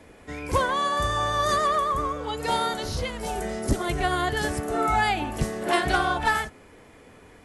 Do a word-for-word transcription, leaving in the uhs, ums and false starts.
Whoa, I'm gonna shimmy till my gutters break and all that